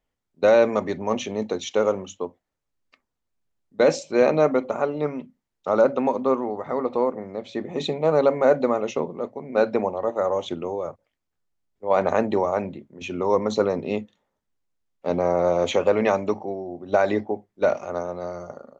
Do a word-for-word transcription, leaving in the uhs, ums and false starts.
ده ما بيضمنش ان انت تشتغل من الصبح. بس انا بتعلم على قد ما اقدر، وبحاول اطور من نفسي بحيث ان انا لما اقدم على شغل اكون مقدم وانا رافع راسي، اللي هو اللي هو انا عندي وعندي، مش اللي هو مثلا ايه، انا شغلوني عندكم بالله عليكم، لا انا انا